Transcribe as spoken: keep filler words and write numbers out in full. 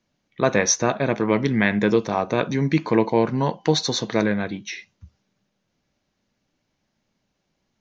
La testa era probabilmente dotata di un piccolo corno posto sopra le narici.